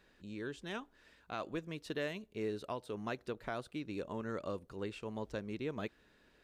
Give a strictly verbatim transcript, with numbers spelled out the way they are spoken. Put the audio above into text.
years now. Uh, with me today is also Mike Dobkowski, the owner of Glacial Multimedia. Mike.